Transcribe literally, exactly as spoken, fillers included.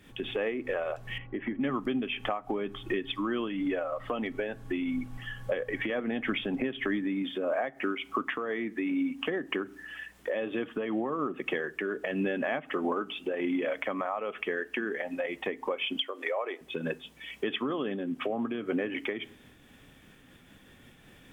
to say. Uh, if you've never been to Chautauqua, it's, it's really a fun event. The uh, if you have an interest in history, these uh, actors portray the character as if they were the character, and then afterwards they uh, come out of character and they take questions from the audience, and it's it's really an informative and educational